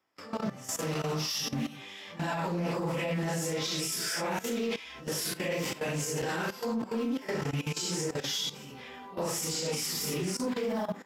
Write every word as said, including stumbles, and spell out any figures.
Sve loše. Nakon nekog vremena zreći su shvatili da su pretrpani zadatkom koji nikada neće završiti. Osjećali su se izgubljeno,